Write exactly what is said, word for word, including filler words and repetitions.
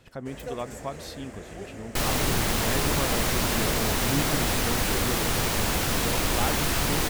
praticamente do lado quatro cinco, assim, a gente não tá mais uma muito distante. Então lá a gente